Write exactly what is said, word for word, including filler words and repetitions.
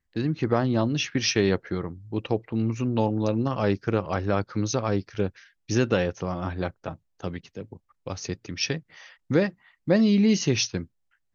Dedim ki ben yanlış bir şey yapıyorum. Bu toplumumuzun normlarına aykırı, ahlakımıza aykırı, bize dayatılan ahlaktan tabii ki de bu bahsettiğim şey. Ve ben iyiliği seçtim.